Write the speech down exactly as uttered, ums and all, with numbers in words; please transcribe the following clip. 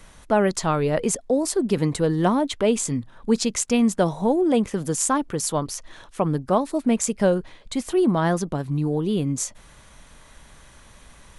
Barataria is also given to a large basin which extends the whole length of the cypress swamps from the Gulf of Mexico to three miles above New Orleans.